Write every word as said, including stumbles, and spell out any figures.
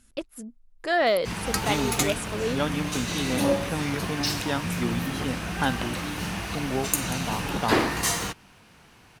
It's good. said Betty blissfully. 只要你本信人称于黑龙江友谊县汉族中国共产党党。